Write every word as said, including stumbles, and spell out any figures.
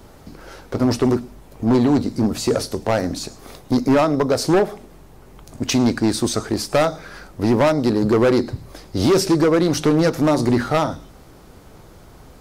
Потому что мы, мы люди, и мы все оступаемся. И Иоанн Богослов, ученик Иисуса Христа, в Евангелии говорит: если говорим, что нет в нас греха,